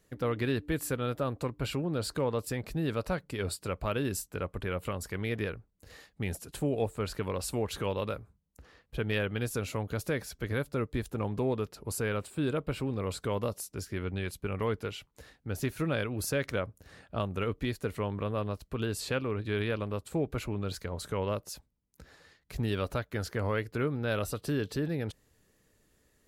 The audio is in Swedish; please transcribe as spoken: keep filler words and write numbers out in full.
Det har gripits sedan ett antal personer skadats i en knivattack i östra Paris, det rapporterar franska medier. Minst två offer ska vara svårt skadade. Premiärministern Jean Castex bekräftar uppgiften om dådet och säger att fyra personer har skadats, det skriver nyhetsbyrån Reuters. Men siffrorna är osäkra. Andra uppgifter från bland annat poliskällor gör gällande att två personer ska ha skadats. Knivattacken ska ha ägt rum nära satirtidningen